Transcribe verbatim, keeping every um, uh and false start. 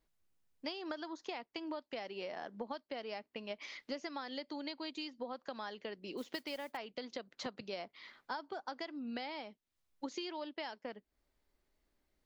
नहीं मतलब उसकी एक्टिंग बहुत प्यारी है यार, बहुत प्यारी एक्टिंग है। जैसे मान ले तूने कोई चीज बहुत कमाल कर दी, उस पे तेरा टाइटल छप छप गया है। अब अगर मैं उसी रोल पे आकर